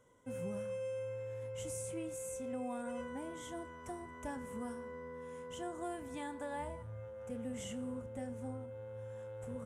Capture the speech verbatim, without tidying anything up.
Je suis si loin, mais j'entends ta voix. Je reviendrai dès le jour d'avant.